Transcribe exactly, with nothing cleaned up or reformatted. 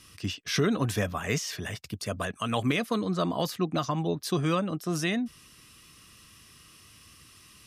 Schön. Und wer weiß, vielleicht gibt's ja bald mal noch mehr von unserem Ausflug nach Hamburg zu hören und zu sehen.